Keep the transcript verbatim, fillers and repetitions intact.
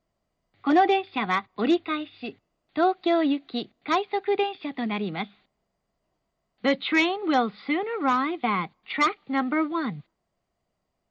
この電車は折り返し、東京行き快速電車となります。The train will soon arrive at track number one.